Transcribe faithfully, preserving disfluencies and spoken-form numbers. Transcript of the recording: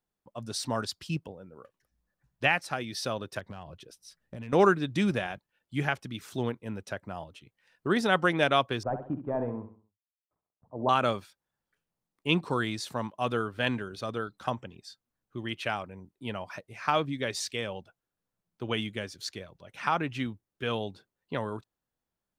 of the smartest people in the room. That's how you sell to technologists. And in order to do that, you have to be fluent in the technology. The reason I bring that up is I keep getting a lot of inquiries from other vendors, other companies who reach out and, you know, how have you guys scaled the way you guys have scaled? Like, how did you build, you know, we're